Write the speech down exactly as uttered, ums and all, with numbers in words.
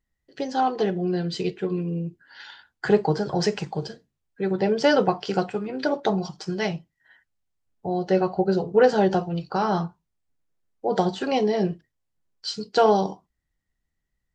필리핀 사람들이 먹는 음식이 좀 그랬거든? 어색했거든? 그리고 냄새도 맡기가 좀 힘들었던 것 같은데, 어, 내가 거기서 오래 살다 보니까, 어, 나중에는 진짜